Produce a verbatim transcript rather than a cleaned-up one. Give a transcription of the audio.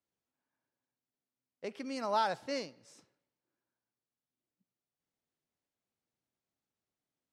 It can mean a lot of things.